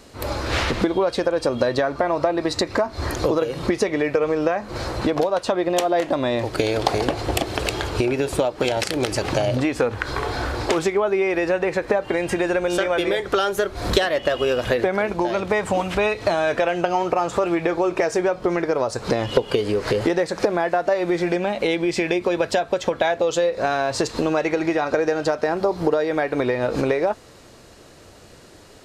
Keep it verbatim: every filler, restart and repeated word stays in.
तो बिल्कुल अच्छी तरह चलता है। जेल पेन होता है लिपस्टिक का, उधर पीछे ग्लिटर मिलता है। ये बहुत अच्छा बिकने वाला आइटम है। ओके ओके, ये भी दोस्तों आपको यहाँ से मिल सकता है। जी सर। उसी के बाद ये इरेजर देख सकते हैं आप, क्रेंस इरेजर मिलने वाली है। पेमेंट प्लान सर क्या रहता है कोई अगर पेमेंट गूगल पे, फोन पे, current account transfer, video call, कैसे भी आप पेमेंट करवा सकते हैं। ओके जी ओके। ये देख सकते हैं मैट आता है एबीसीडी में। एबीसीडी कोई बच्चा आपका छोटा है तो उसे न्यूमेरिकल की जानकारी देना चाहते हैं तो पूरा ये मैट मिलेगा मिलेगा